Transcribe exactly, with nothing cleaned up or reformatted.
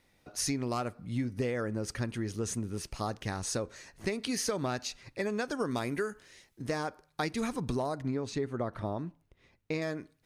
seen a lot of you there in those countries listen to this podcast. So thank you so much. And another reminder that I do have a blog, neil schaefer dot com. And